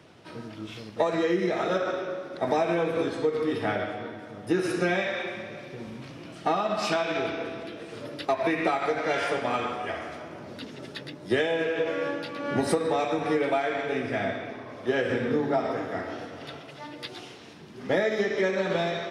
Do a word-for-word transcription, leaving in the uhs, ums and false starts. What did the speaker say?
और यही हालत हमारे उस दुश्मन की है जिसने आम शहर अपनी ताकत का इस्तेमाल किया। यह मुसलमानों की रिवायत नहीं है, यह हिंदू का तरीका है। मैं ये कहना मैं